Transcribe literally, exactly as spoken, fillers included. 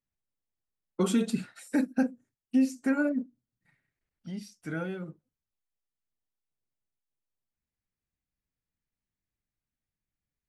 Oxente, que estranho, que estranho.